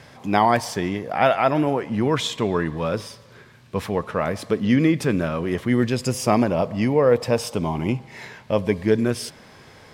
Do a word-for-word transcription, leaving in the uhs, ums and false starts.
Now I see. I, I don't know what your story was before Christ, but you need to know, if we were just to sum it up, you are a testimony of the goodness